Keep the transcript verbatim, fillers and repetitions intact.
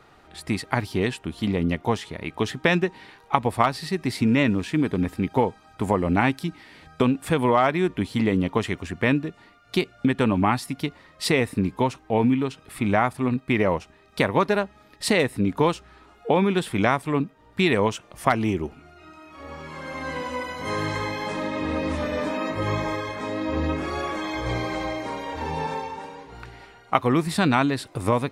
Στις αρχές του χίλια εννιακόσια είκοσι πέντε αποφάσισε τη συνένωση με τον εθνικό του Βολονάκη τον Φεβρουάριο του χίλια εννιακόσια είκοσι πέντε και μετονομάστηκε σε Εθνικός Όμιλος Φιλάθλων Πειραιώς και αργότερα σε Εθνικός Όμιλος Φιλάθλων Πειραιώς Φαλήρου. Ακολούθησαν άλλες δώδεκα